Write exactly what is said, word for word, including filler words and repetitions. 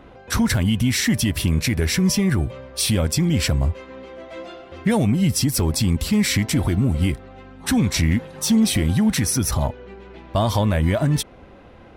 出厂一滴世界品质的生鲜乳需要经历什么？让我们一起走进天时智慧牧业，种植精选优质饲草，把好奶源安全。